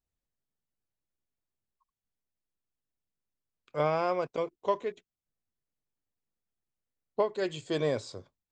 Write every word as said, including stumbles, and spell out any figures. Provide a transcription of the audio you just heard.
Ah, mas então qual que é, qual que é a diferença?